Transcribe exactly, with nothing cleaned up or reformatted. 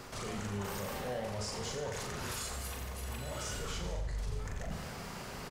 Ó, maszkosok. Maszkosok.